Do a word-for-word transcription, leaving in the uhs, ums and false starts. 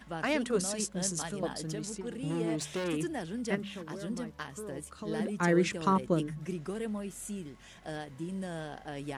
I am to assist Missus Phillips in receiving Moon State and shall wear my pearl-colored Irish poplin.